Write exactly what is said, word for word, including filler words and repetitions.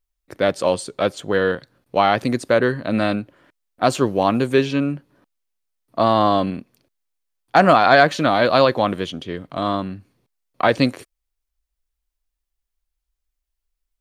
that's also that's where why I think it's better. And then as for WandaVision, um, I don't know. I actually no, I, I like WandaVision too. Um, I think